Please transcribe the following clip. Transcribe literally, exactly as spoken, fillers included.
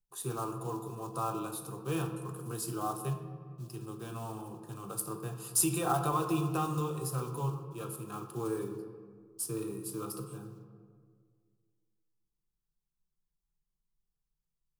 si el alcohol como tal la estropea, porque hombre, si lo hace, entiendo que no, que no la estropea. Sí que acaba tintando ese alcohol y al final pues se, se va estropeando.